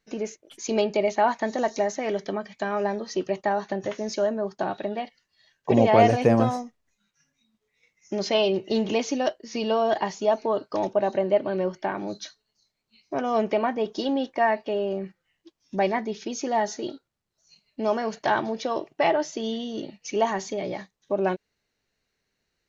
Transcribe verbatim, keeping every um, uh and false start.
interes- si me interesa bastante la clase de los temas que estaban hablando, sí prestaba bastante atención y me gustaba aprender. Pero ¿Como ya de cuáles temas? resto, no sé, en inglés sí lo, sí lo hacía por, como por aprender, pues me gustaba mucho. Bueno, en temas de química, que vainas difíciles así, no me gustaba mucho, pero sí, sí las hacía ya, por la